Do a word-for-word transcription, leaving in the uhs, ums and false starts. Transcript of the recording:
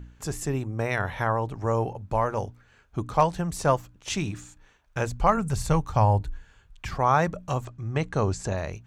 It's city mayor Harold Rowe Bartle, who called himself chief as part of the so-called Tribe of Mikwase,